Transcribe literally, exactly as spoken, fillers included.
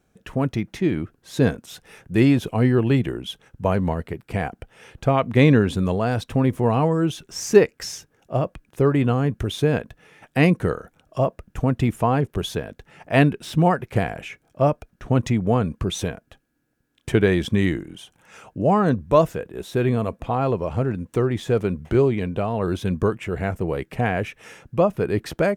twenty-two cents. These are your leaders by market cap. Top gainers in the last twenty-four hours, six, up thirty-nine percent. Anchor, up twenty-five percent. And Smart Cash, up twenty-one percent. Today's news. Warren Buffett is sitting on a pile of one hundred thirty-seven billion dollars in Berkshire Hathaway cash. Buffett expects